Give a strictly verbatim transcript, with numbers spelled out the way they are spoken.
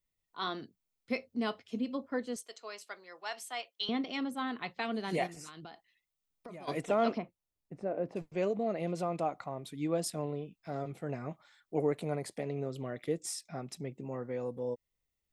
Um, now, can people purchase the toys from your website and Amazon? I found it on yes. Amazon, but yeah, both. it's on. Okay, it's a, it's available on Amazon dot com, so U S only um, for now. We're working on expanding those markets um, to make them more available